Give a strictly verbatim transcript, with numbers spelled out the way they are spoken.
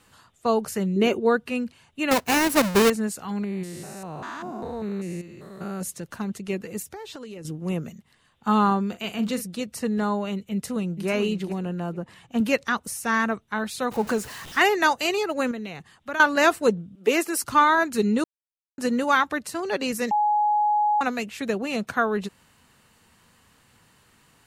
folks and networking. You know, as a business owner, uh, us to come together, especially as women. Um, and, and just get to know and, and to engage one another and get outside of our circle. Because I didn't know any of the women there, but I left with business cards and new and new opportunities. And I want to make sure that we encourage